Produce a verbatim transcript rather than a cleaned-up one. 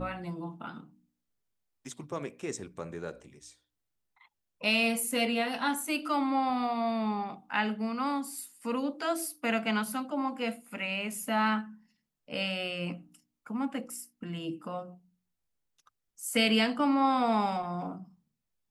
probar ningún pan. Discúlpame, ¿qué es el pan de dátiles? Eh, serían así como algunos frutos, pero que no son como que fresa. eh, ¿cómo te explico? Serían como